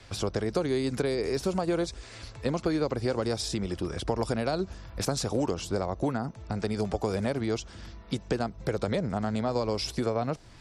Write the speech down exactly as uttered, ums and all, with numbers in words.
nuestro territorio, y entre estos mayores hemos podido apreciar varias similitudes. Por lo general están seguros de la vacuna, han tenido un poco de nervios, y, pero también han animado a los ciudadanos